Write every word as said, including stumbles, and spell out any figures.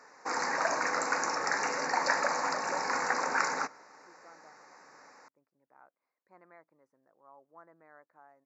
Pan Americanism, that we're all one America, and